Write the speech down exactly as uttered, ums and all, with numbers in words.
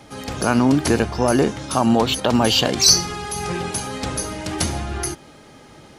कानून के रखवाले खामोश तमाशाई।